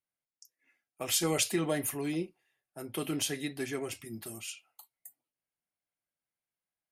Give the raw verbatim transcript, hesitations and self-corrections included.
El seu estil va influir en tot un seguit de joves pintors.